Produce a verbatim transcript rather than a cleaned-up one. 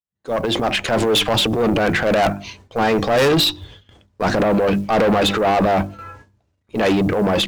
got as much cover as possible and don't trade out playing players. Like I'd almost, I'd almost rather, you know, you'd almost